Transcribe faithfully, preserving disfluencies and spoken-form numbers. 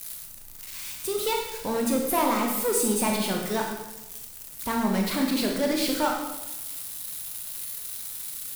今天我们就再来复习一下这首歌。当我们唱这首歌的时候，